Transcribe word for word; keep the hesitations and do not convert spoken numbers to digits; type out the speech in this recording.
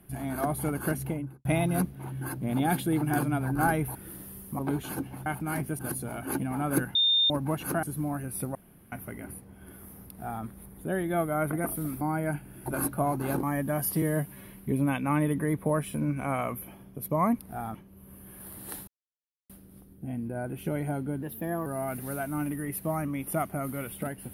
and also the Chris Kane companion, and he actually even has another knife, Evolution craft knife. This that's uh, you know, another more bushcraft. This is more his survival knife, I guess. Um, so there you go, guys. We got some Maya. That's called the Maya dust here, using that ninety degree portion of the spine. Um, and uh, to show you how good this ferrule rod, where that ninety degree spine meets up, how good it strikes the